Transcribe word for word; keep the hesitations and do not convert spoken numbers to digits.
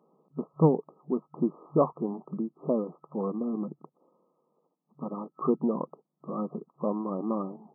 The thought was too shocking to be cherished for a moment, but I could not drive it from my mind.